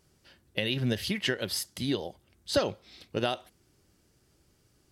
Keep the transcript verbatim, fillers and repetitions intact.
and even the future of steel. So, without